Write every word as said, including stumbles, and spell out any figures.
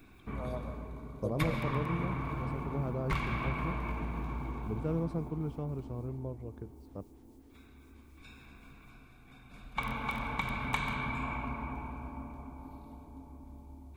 طالما اتخرجنا مثلا كل واحد عايش في محافظة، بنتقابل مثلا كل شهر شهرين مرة كده. ف-